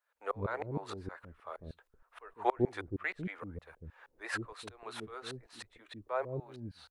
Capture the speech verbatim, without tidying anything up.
No animals are sacrificed, for according to the priestly writer, this custom was first instituted by Moses.